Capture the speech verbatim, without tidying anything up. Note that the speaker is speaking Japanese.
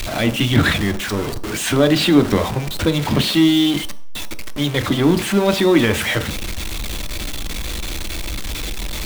アイティー 業界でいうと座り仕事は本当に腰になんか腰痛持ちが多いじゃないですか。やっぱり